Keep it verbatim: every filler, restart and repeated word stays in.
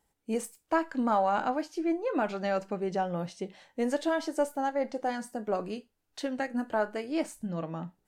jest tak mała, a właściwie nie ma żadnej odpowiedzialności. Więc zaczęłam się zastanawiać, czytając te blogi, czym tak naprawdę jest norma.